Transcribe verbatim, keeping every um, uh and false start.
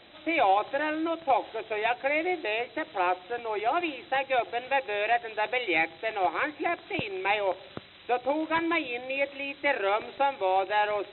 Teatern och tackar så jag klev iväg till platsen och jag visade gubben vid dörren den där biljetten och han släppte in mig och så tog han mig in i ett litet rum som var där och